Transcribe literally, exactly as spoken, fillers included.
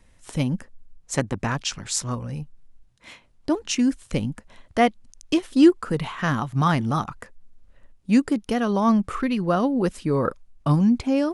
"Think," said the bachelor slowly. "Don't you think that if you could have my luck, you could get along pretty well with your own tail?"